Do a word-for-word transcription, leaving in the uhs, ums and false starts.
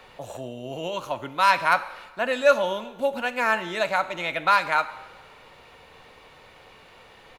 โอ้โหขอบคุณมากครับแล้วในเรื่องของพวกพนักงานอย่างนี้แหละครับเป็นยังไงกันบ้างครับ